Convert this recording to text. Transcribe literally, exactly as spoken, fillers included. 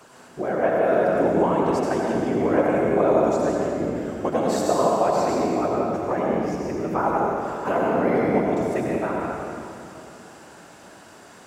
Wherever your mind is taking you, wherever your world is taking you, we're going to start by singing I Will Praise in the Valley. And I really want you to think about